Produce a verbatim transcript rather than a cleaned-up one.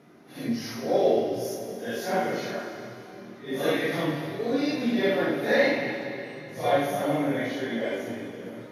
controls the temperature. It's like a completely different thing. So I just I wanted to make sure you guys knew.